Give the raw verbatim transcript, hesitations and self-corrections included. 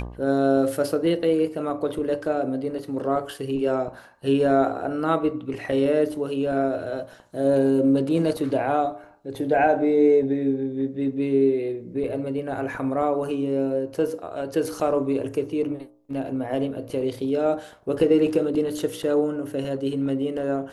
ف- فصديقي، كما قلت لك، مدينة مراكش هي هي النابض بالحياة، وهي آه، آه، مدينة تدعى تدعى ب- ب- ب- ب- بالمدينة الحمراء، وهي تز- تزخر بالكثير من المعالم التاريخية. وكذلك مدينة شفشاون، فهذه المدينة